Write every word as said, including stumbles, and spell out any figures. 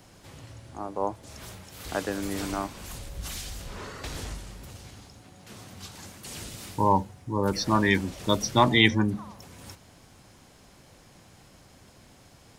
Oh lol, I didn't even know. Well, well, that's not even. That's not even.